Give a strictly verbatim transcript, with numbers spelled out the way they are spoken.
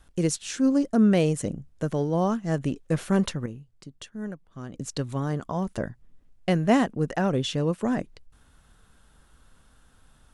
It is truly amazing that the law had the effrontery to turn upon its divine author, and that without a show of right.